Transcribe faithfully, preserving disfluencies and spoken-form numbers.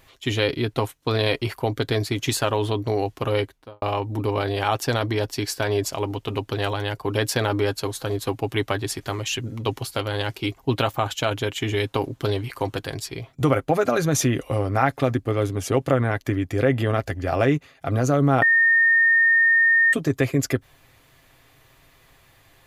Čiže je to v plne ich kompetencii, či sa rozhodnú o projekt budovania á cé nabíjacích staníc, alebo to doplňa len nejakou dé cé nabíjacou stanicou, poprípade si tam ešte dopostavia nejaký ultrafast charger, čiže je to úplne v ich kompetencii. Dobre, povedali sme si náklady, povedali sme si opravné aktivity, región a tak ďalej. A mňa zaujíma, sú tie technické